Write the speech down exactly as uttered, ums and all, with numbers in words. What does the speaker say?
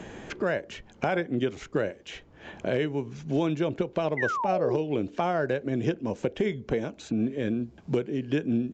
Scratch. I didn't get a scratch. Uh, was, one jumped up out of a spider hole and fired at me and hit my fatigue pants, and, and but it didn't